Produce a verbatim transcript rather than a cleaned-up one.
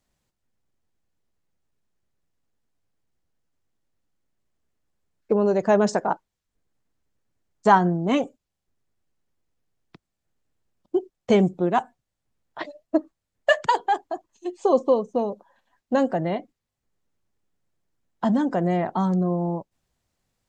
着物で買いましたか？残念。天ぷら。そうそうそう。なんかね、あ、なんかね、あの、